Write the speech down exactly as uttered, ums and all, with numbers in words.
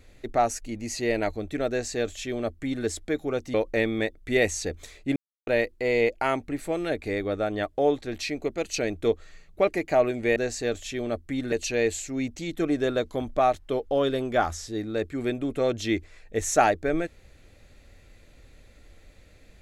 I Paschi di Siena continua ad esserci un appeal speculativo M P S. Il migliore è Amplifon che guadagna oltre il cinque per cento. Qualche calo invece ad esserci un appeal c'è sui titoli del comparto oil and gas. Il più venduto oggi è Saipem.